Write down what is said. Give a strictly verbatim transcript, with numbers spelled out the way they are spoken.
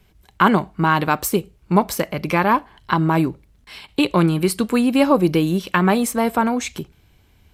Ano, má dva psy, mopse Edgara a Maju. I oni vystupují v jeho videích a mají své fanoušky.